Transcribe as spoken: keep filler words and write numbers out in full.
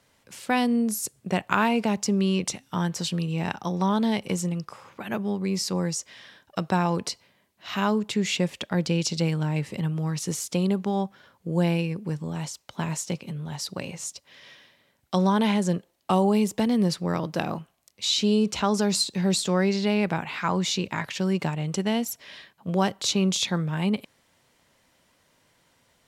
friends that I got to meet on social media, Alana is an incredible resource about how to shift our day-to-day life in a more sustainable way with less plastic and less waste. Alana hasn't always been in this world, though. She tells our, her story today about how she actually got into this, what changed her mind.